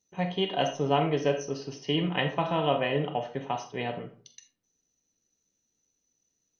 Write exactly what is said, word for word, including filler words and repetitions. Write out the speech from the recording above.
Paket als zusammengesetztes System einfacherer Wellen aufgefasst werden.